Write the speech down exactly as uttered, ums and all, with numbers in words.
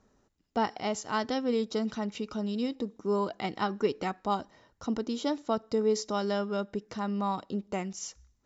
but as other religion countries continue to grow and upgrade their ports competition for tourist dollars will become more intense